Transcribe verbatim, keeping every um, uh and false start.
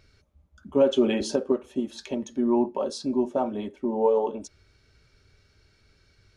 Gradually, separate fiefs came to be ruled by a single family through royal intercession.